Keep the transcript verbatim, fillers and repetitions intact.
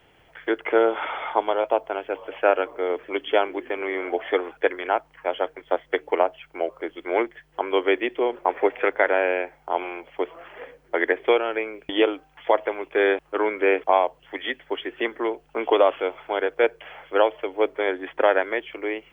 Cred că am arătat în această seară că Lucian Bute nu e un boxer terminat, așa cum s-a speculat și cum au crezut mulți. Am dovedit-o, am fost cel care am fost agresor în ring. El foarte multe runde a fugit, pur și simplu. Încă o dată, mă repet, vreau să văd înregistrarea meciului.